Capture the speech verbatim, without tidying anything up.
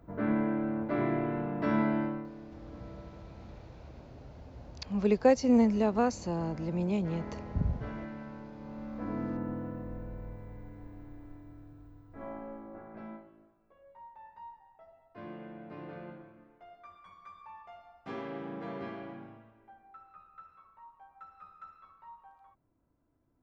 Увлекательный для вас, а для меня нет.